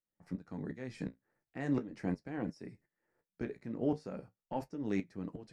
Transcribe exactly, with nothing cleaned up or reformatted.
from the congregation and limit transparency, but it can also often lead to an